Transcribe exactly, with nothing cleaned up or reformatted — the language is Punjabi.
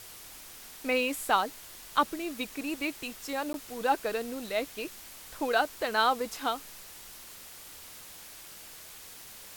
ਮੈਂ ਇਸ ਸਾਲ ਆਪਣੀ ਵਿਕਰੀ ਦੇ ਟੀਚਿਆਂ ਨੂੰ ਪੂਰਾ ਕਰਨ ਨੂੰ ਲੈ ਕੇ ਥੋੜ੍ਹਾ ਤਣਾਅ ਵਿੱਚ ਹਾਂ।